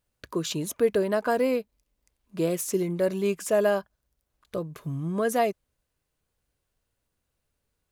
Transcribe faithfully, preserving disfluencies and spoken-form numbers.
कशींच पेटयनाका रे. Gas cylinder leak जाला, तो भुम्म जायत.